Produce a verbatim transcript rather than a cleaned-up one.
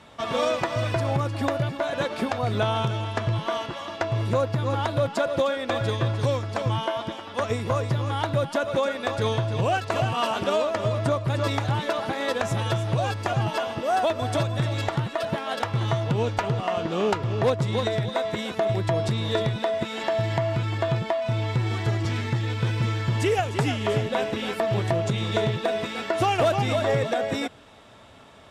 जो अखियूं रब रखियूं अल्लाह यो जमालो चतो इन जो हो जमालो ओ इहो जमालो चतो इन जो हो जमालो जो कदी आयो खैर सा हो जमालो ओ मुझो नहीं आयो दाल हो जमालो ओ जिए लतीफ मुझो जिए जिए जिए लतीफ मुझो जिए लतीफ ओ जिए लतीफ